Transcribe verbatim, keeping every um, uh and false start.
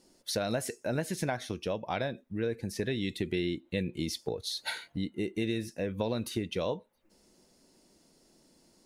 So unless unless it's an actual job, I don't really consider you to be in esports. It, it is a volunteer job.